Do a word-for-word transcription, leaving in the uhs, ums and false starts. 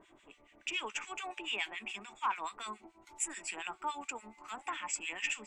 只有初中毕业文凭的华罗庚自觉了高中和大学数